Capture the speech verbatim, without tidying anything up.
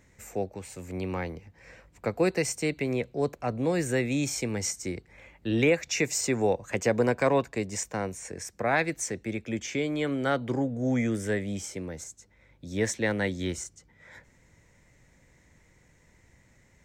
фокус внимания. В какой-то степени от одной зависимости легче всего, хотя бы на короткой дистанции, справиться переключением на другую зависимость, если она есть.